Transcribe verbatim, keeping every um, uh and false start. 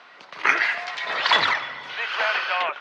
This round is ours.